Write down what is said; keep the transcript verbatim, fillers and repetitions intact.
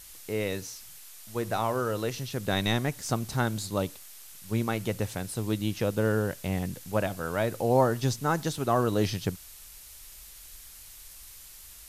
is with our relationship dynamic, sometimes like we might get defensive with each other and whatever, right? Or just not just with our relationship.